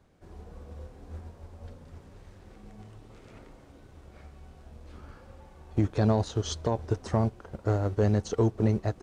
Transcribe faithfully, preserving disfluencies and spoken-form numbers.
You can also stop the trunk uh, when it's opening at